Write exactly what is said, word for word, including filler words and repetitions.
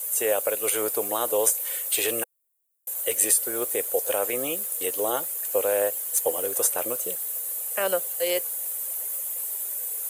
a predĺžujú tú mladosť. Čiže existujú tie potraviny, jedlá, ktoré spomaľujú to starnutie? Áno, je